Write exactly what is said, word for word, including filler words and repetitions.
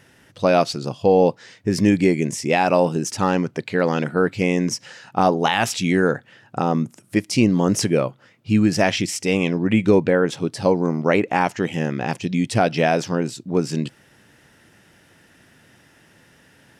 playoffs as a whole, his new gig in Seattle, his time with the Carolina Hurricanes. Uh, last year, um, fifteen months ago, he was actually staying in Rudy Gobert's hotel room right after him, after the Utah Jazz was, was in